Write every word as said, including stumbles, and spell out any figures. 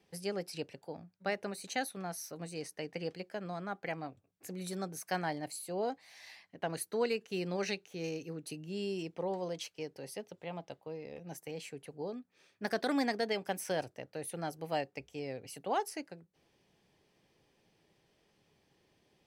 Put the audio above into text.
сделать реплику. Поэтому сейчас у нас в музее стоит реплика, но она прямо соблюдено досконально все. Там и столики, и ножики, и утюги, и проволочки. То есть это прямо такой настоящий утюгон, на котором мы иногда даем концерты. То есть у нас бывают такие ситуации, как